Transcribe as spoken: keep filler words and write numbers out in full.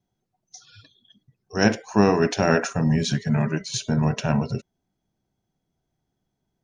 Red Crow retired from music in order to spend more time with her family.